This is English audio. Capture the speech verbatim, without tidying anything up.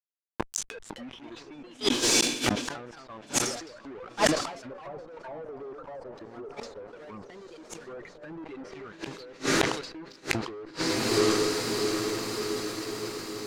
expended into your